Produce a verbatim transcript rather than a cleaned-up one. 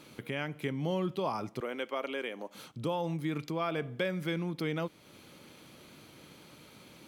perché anche molto altro e ne parleremo. Do un virtuale benvenuto in auto